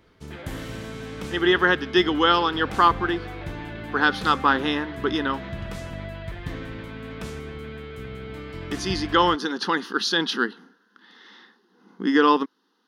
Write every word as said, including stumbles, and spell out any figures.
Anybody ever had to dig a well on your property? Perhaps not by hand, but you know. It's easy goings in the twenty-first century. We get all the